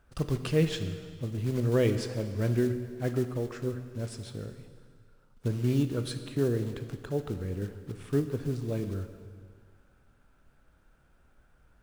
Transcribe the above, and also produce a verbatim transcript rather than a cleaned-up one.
Multiplication of the human race had rendered agriculture necessary. The need of securing to the cultivator the fruit of his labor